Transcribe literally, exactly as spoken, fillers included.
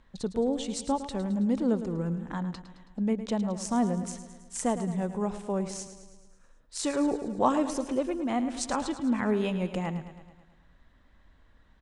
At a ball she stopped her in the middle of the room and, amid general silence, said in her gruff voice, "So wives of living men have started marrying again."